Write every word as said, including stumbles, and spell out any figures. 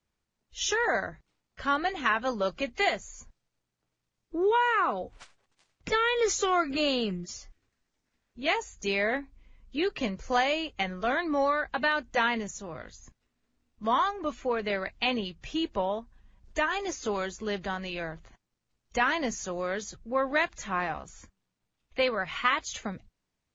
Sure. Come and have a look at this. Wow! Dinosaur games! Yes, dear. You can play and learn more about dinosaurs. Long before there were any people, dinosaurs lived on the earth. Dinosaurs were reptiles. They were hatched from